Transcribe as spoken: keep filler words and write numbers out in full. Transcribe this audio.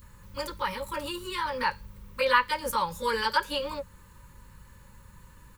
มึงจะปล่อยให้คนเหี้ยๆมันแบบไปรักกันอยู่สองคนแล้วก็ทิ้งมึง